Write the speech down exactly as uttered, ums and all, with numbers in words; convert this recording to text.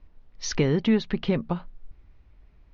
skadedyrsbekæmper